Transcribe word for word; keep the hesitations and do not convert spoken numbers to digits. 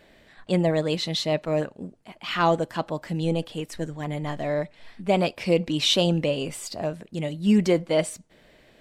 in the relationship or how the couple communicates with one another, then it could be shame-based of, you know, you did this